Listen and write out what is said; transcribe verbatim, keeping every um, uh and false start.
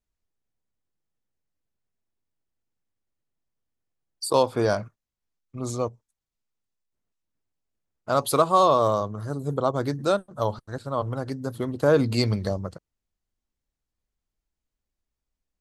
صافي يعني. بالظبط. انا بصراحه من الحاجات اللي بحب العبها جدا او الحاجات اللي انا بعملها جدا في اليوم بتاعي الجيمنج عامه.